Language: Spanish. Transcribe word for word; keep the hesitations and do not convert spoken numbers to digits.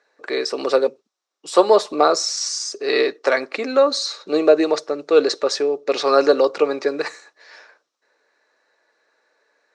que somos, somos más eh, tranquilos, no invadimos tanto el espacio personal del otro, ¿me entiendes?